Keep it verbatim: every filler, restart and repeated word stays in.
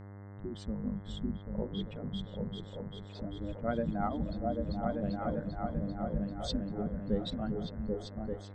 So try that now. Try that now. Try that now. Try that now. Baseline. Baseline.